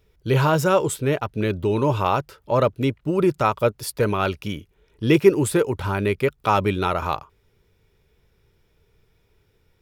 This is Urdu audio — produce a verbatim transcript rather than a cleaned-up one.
لہٰذا اس نے اپنے دونوں ہاتھ اور اپنی پوری طاقت استعمال کی لیکن اسے اٹھانے کے قابل نہ رہا۔